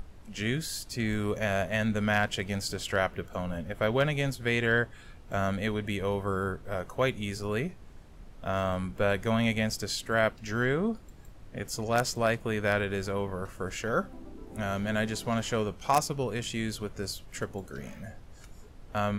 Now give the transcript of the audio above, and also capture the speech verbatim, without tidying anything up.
juice to uh, end the match against a strapped opponent. If I went against Vader, um, it would be over uh, quite easily. Um, but going against a strapped Drew, it's less likely that it is over for sure. Um, and I just want to show the possible issues with this triple green. Um,